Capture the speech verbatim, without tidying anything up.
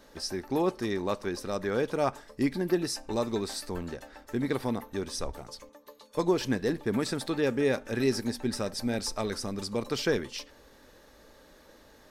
Es ir kloti Latvijas radio ētrā iknedēļas Latgoles stuņģa. Pie mikrofona Juris Saukāns. Pagošu nedēļu pie mums studijā bija Rieziknis pilsētas mērs Aleksandrs Bartoševičs.